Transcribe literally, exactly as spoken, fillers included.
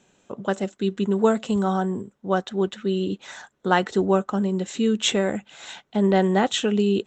what have we been working on, what would we like to work on in the future. And then naturally